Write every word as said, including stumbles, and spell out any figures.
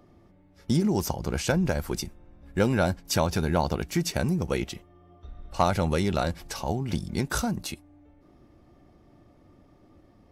一路走到了山寨附近，仍然悄悄地绕到了之前那个位置，爬上围栏朝里面看去。